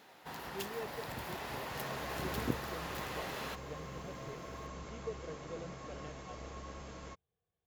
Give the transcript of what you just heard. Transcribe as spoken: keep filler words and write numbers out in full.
Civil exchange stock यांच्या हस्ते दीपप्रज्वलन करण्यात आले.